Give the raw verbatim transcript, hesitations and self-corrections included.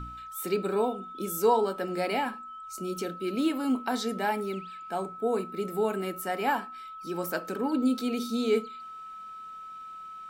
Сребром и золотом горя, с нетерпеливым ожиданием толпой придворные царя, его сотрудники лихие